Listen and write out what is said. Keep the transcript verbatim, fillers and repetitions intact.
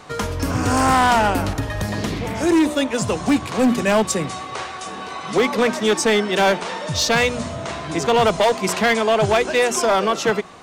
Ah! Who do you think is the weak link in our team? Weak link in your team, you know, Shane, he's got a lot of bulk, he's carrying a lot of weight there, so I'm not sure if he